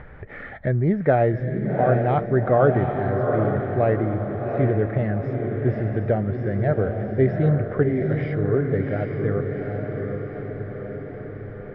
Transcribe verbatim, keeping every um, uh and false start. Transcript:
And these guys are not regarded as being flighty, seat of their pants, this is the dumbest thing ever. They seemed pretty assured. They got their